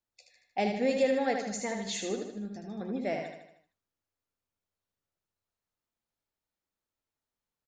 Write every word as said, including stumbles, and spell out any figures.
Elle peut également être servie chaude, notamment en hiver.